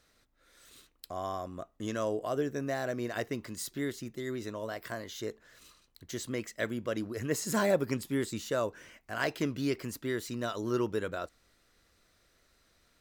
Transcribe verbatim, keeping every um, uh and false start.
Um, you know, other than that, I mean, I think conspiracy theories and all that kind of shit just makes everybody, and this is how I have a conspiracy show, and I can be a conspiracy nut a little bit about